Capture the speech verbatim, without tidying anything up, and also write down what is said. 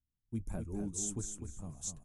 We paddled swiftly past.